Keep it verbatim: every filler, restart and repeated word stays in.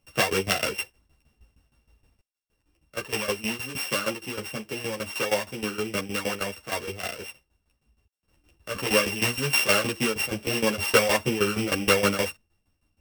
probably has. Okay, now use this sound if you have something you want to show off in your room that no one else probably has. Okay, guys, use this sound if you have something you want to show off in your room that no one else